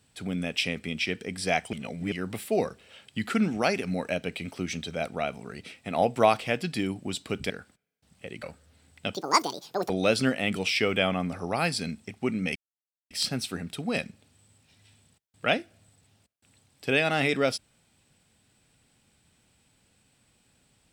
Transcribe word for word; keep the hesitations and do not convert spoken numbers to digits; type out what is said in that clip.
to win that championship exactly you know, a year before. You couldn't write a more epic conclusion to that rivalry, and all Brock had to do was put down Eddie go. Now, people loved Eddie, but with the Lesnar Angle showdown on the horizon, it wouldn't make sense for him to win. Right? Today on I Hate Wrestling.